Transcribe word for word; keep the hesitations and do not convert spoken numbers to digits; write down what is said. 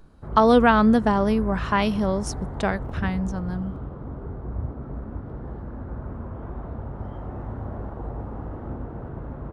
All around the valley were high hills with dark pines on them.